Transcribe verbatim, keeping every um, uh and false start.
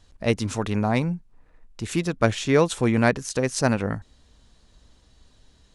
eighteen forty-nine, defeated by Shields for United States Senator.